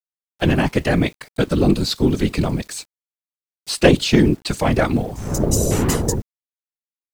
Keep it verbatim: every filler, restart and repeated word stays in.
and an academic at the London School of Economics. Stay tuned to find out more.